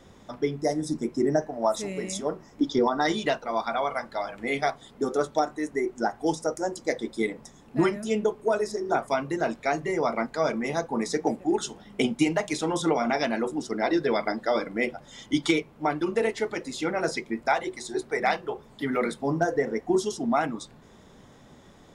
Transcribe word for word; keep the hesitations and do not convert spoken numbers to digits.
veinte años y que quieren acomodar sí. su pensión y que van a ir a trabajar a Barranca Bermeja, de otras partes de la costa atlántica que quieren. No claro. entiendo cuál es el afán del alcalde de Barranca Bermeja con ese concurso. Entienda que eso no se lo van a ganar los funcionarios de Barranca Bermeja y que mandé un derecho de petición a la secretaria y que estoy esperando que me lo responda de Recursos Humanos.